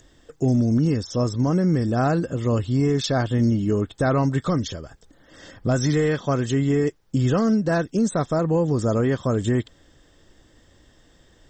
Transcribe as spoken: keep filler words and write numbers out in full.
عمومی سازمان ملل راهی شهر نیویورک در آمریکا می شود. وزیر خارجه ایران در این سفر با وزرای خارجه